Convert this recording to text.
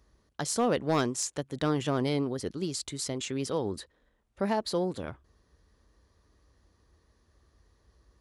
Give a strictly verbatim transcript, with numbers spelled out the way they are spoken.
I saw at once that the Donjon Inn was at least two centuries old, perhaps older.